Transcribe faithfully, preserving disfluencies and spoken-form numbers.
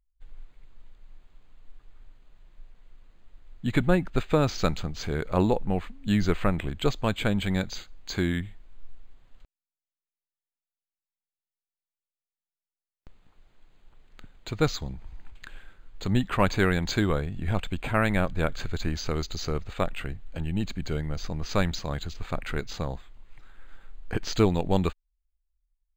You could make the first sentence here a lot more user-friendly just by changing it to to this one. To meet criterion two A, you have to be carrying out the activity so as to serve the factory, and you need to be doing this on the same site as the factory itself. It's still not wonderful.